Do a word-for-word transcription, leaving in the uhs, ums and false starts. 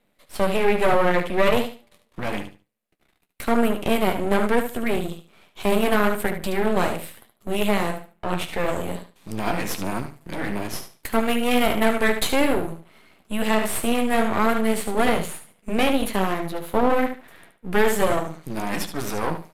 So here we go, Eric. You ready? Ready. Coming in at number three, hanging on for dear life, we have Australia. Nice, man. Very nice. Coming in at number two, you have seen them on this list many times before, Brazil. Nice, Brazil.